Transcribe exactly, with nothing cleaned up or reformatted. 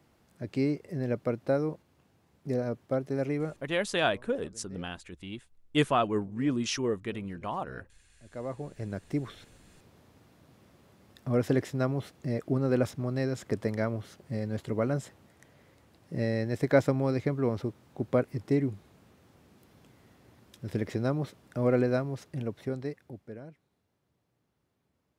Aquí en el apartado de la parte de arriba. I dare say I could, said the master thief, if I were really sure of getting your daughter. Acá abajo en activos. Ahora seleccionamos eh, una de las monedas que tengamos en nuestro balance. Eh, en este caso, a modo de ejemplo, vamos a ocupar Ethereum. Lo seleccionamos. Ahora le damos en la opción de operar.